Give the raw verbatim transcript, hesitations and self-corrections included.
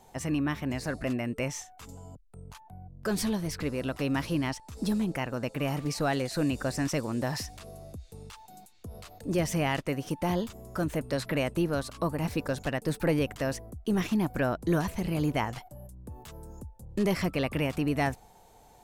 hacen imágenes sorprendentes. Con solo describir lo que imaginas, yo me encargo de crear visuales únicos en segundos. Ya sea arte digital, conceptos creativos o gráficos para tus proyectos, Imagina Pro lo hace realidad. Deja que la creatividad